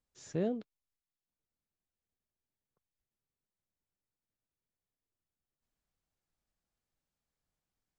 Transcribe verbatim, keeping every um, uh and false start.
Sendo?